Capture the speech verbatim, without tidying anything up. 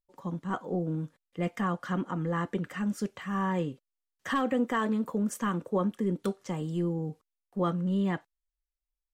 ของพระองค์และกล่าวคำอำลาเป็นครั้งสุดท้ายข่าวดังกล่าวยังคงสร้างความตื่นตกใจอยู่ความเงียบ